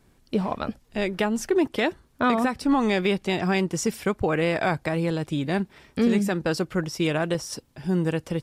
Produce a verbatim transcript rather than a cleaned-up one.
i haven? Eh, ganska mycket. Ja. Exakt hur många vet jag, har jag inte siffror på. Det ökar hela tiden. Mm. Till exempel så producerades hundratrettio